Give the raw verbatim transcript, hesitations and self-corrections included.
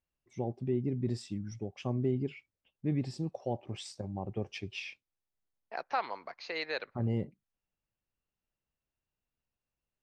otuz altı beygir, birisi yüz doksan beygir ve birisinin quattro sistemi var, dört çekiş. Ya tamam bak şey derim. Hani